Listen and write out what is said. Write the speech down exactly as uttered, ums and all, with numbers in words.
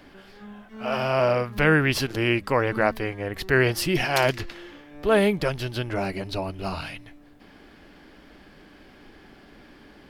uh, very recently choreographing an experience he had playing Dungeons and Dragons online.